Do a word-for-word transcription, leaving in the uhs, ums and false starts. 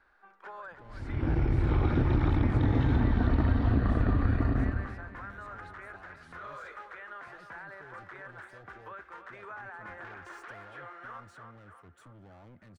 Voy contigo a la guerra. Yo no. For too long and